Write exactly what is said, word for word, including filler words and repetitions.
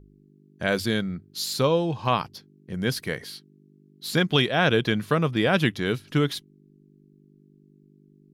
as in so hot in this case. Simply add it in front of the adjective to express